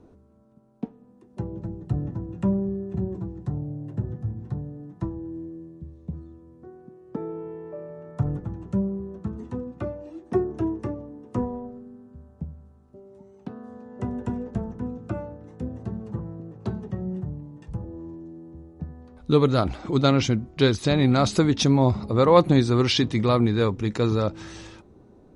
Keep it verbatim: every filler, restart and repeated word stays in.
Dobar dan. U današnjoj jazz sceni nastavit ćemo, a verovatno i završiti glavni deo prikaza